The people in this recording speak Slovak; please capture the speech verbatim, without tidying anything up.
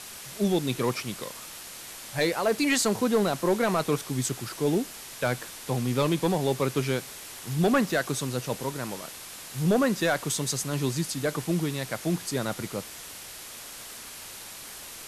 v úvodných ročníkoch. Hej, ale tým, že som chodil na programátorskú vysokú školu, tak to mi veľmi pomohlo, pretože v momente, ako som začal programovať, v momente, ako som sa snažil zistiť, ako funguje nejaká funkcia napríklad,